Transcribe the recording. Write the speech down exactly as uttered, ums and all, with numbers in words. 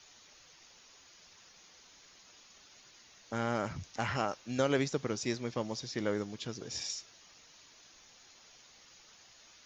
Ah, ajá, no la he visto, pero sí es muy famoso y sí la he oído muchas veces.